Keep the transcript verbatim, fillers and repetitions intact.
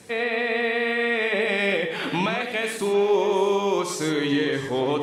महसूस ये हो